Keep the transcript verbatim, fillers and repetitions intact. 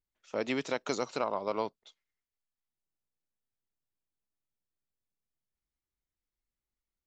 فدي بتركز اكتر على العضلات.